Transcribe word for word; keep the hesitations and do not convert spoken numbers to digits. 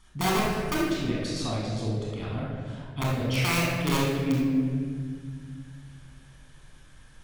There are thirty exercises altogether, and the chart gave you